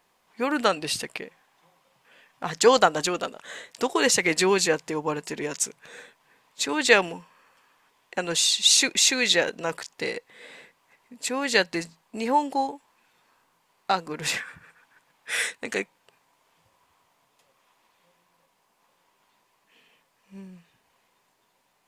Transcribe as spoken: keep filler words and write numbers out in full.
ヨルダンでしたっけ？あ、ジョーダンだ、ジョーダンだ。どこでしたっけ？ジョージアって呼ばれてるやつ。ジョージアも、あの、州、州じゃなくて、ジョージアって日本語、あ、グルジア。なんか、うん。